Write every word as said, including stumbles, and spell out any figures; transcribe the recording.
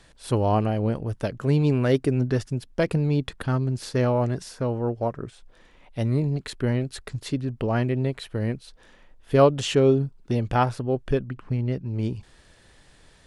So on I went with that gleaming lake in the distance beckoned me to come and sail on its silver waters. And inexperience, conceited, blind inexperience, failed to show the impassable pit between it and me.